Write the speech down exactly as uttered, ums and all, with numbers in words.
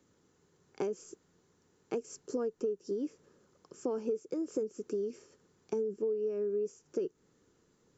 as exploitative for his insensitive and voyeuristic